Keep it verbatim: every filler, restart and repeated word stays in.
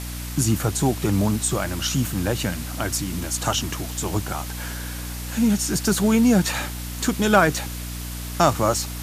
Sie verzog den Mund zu einem schiefen Lächeln, als sie ihm das Taschentuch zurückgab. »Jetzt ist es ruiniert. Tut mir leid.« »Ach was«,